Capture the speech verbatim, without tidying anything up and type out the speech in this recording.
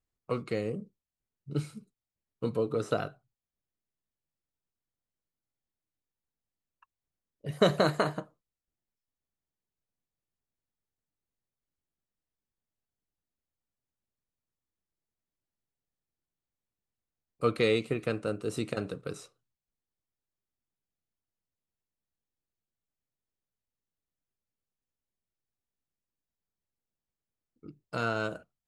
Ok. Un poco sad. Ok, que el cantante sí cante, pues. Ah,